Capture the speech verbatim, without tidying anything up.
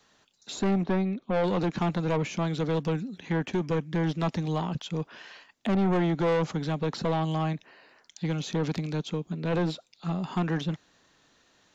Same thing, all other content that I was showing is available here too, but there's nothing locked. So anywhere you go, for example, Excel Online, you're going to see everything that's open. That is uh, hundreds and